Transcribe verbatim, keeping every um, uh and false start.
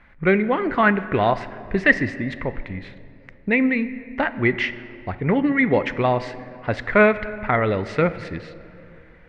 But only one kind of glass possesses these properties, namely that which, like an ordinary watch glass, has curved parallel surfaces.